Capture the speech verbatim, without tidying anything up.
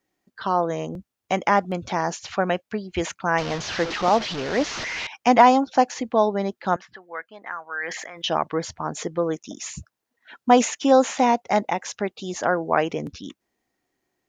calling, and admin tasks for my previous clients for twelve years, and I am flexible when it comes to working hours and job responsibilities. My skill set and expertise are wide and deep.